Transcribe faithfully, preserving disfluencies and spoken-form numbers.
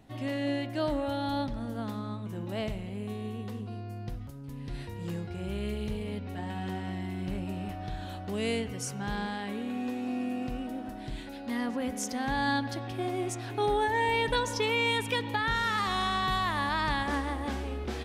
could go wrong along the way. You'll get by with a smile. Now it's time to kiss away those tears goodbye.